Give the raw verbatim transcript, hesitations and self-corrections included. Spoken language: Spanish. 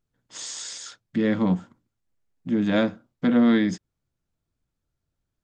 Viejo, yo ya, pero es